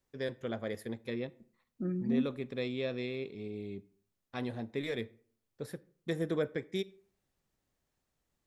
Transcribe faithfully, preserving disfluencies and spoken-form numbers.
dentro de las variaciones que había, de Ujú. lo que traía de eh, años anteriores. Entonces, desde tu perspectiva,